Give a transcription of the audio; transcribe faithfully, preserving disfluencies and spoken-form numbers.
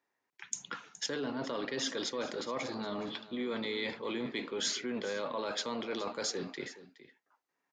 Selle nädala keskel soetas Arsenal Lyoni Olympique'ust ründaja Alexandre Lacazette'i.